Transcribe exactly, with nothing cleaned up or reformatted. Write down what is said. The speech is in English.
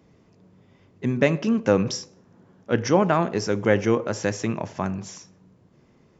in banking terms a drawdown is a gradual accessing of funds